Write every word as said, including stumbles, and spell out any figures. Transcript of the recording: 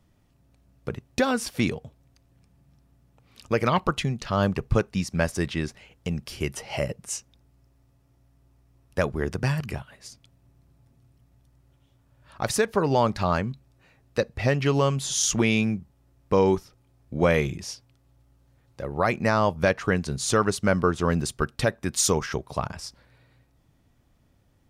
But it does feel like an opportune time to put these messages in kids' heads that we're the bad guys. I've said for a long time that pendulums swing both ways. That right now, veterans and service members are in this protected social class.